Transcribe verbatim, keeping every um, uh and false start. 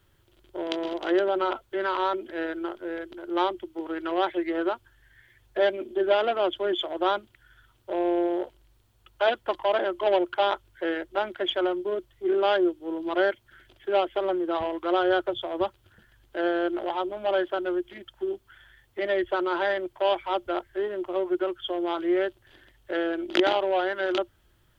oo ayadana dhinacaan laanta buuray nawaaxigeeda dadaaladaas way socdaan oo qaybta qore ee gobolka dhanka Shalambood ilaa iyo Buulmareer sidaas la mid ah howlgala ayaa ka socda waxaan u malaysaa nabadgelyadu inaysan ahayn koox hadda ciidanka xoogga dalka Soomaaliyeed diyaar waa inay la